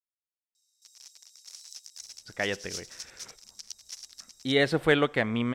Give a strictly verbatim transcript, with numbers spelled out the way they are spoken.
Cállate, güey. Y eso fue lo que a mí me